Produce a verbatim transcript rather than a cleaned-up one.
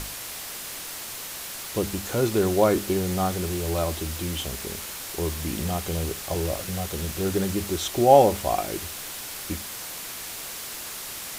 But because they're white, they're not going to be allowed to do something, or be not going to allow, not going to, they're going to get disqualified